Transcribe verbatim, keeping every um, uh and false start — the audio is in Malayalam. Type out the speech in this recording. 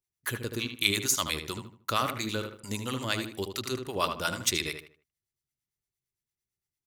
ഘട്ടത്തിൽ ഏത് സമയത്തും കാർ ഡീലർ നിങ്ങളുമായി ഒത്തുതീർപ്പ് വാഗ്ദാനം ചെയ്തേക്കും.